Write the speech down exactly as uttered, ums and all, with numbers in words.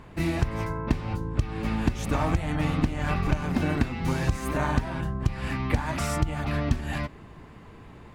Что время неоправданно быстро, как снег.